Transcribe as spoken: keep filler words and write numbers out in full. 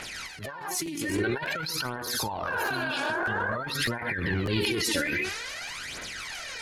That season, the Metro Sonics squad finished with their worst record in league history.